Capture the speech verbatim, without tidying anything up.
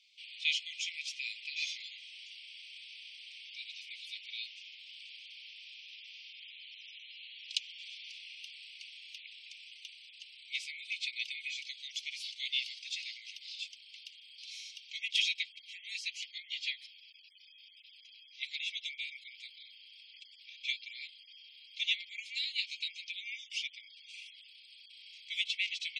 Ciężko utrzymać ten telefon. Dajmy do niego zakręt. Niesamowicie, no i tam bierze to około czterysta koni i faktycznie tak może być. Powiem Ci, że tak próbuję sobie przypomnieć, jak jechaliśmy tą B M-ką tego Piotra, to nie ma porównania, to tamten to był młodszy ten. Powiedzcie, miałem jeszcze